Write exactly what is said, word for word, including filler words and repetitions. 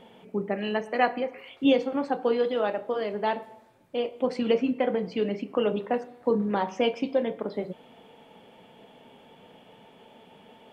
ocultan en las terapias, y eso nos ha podido llevar a poder dar eh, posibles intervenciones psicológicas con más éxito en el proceso.